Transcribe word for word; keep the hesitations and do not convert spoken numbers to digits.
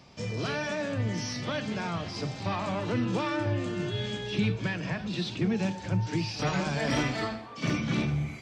Land spreading out so far and wide. Keep Manhattan, just give me that countryside.